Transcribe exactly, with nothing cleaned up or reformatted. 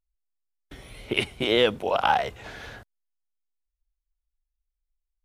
Yeah, boy.